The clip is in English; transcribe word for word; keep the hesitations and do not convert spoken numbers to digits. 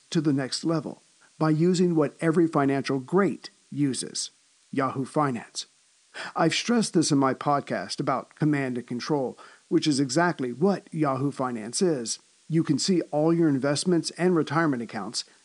to the next level by using what every financial great uses, Yahoo Finance. I've stressed this in my podcast about command and control, which is exactly what Yahoo Finance is. You can see all your investments and retirement accounts